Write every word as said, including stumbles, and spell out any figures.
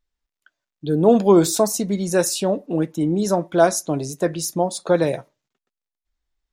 De nombreuses sensibilisations ont été mises en place dans les établissements scolaires.